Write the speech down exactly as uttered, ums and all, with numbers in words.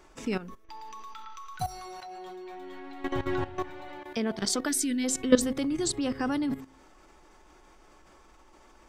En otras ocasiones, los detenidos viajaban en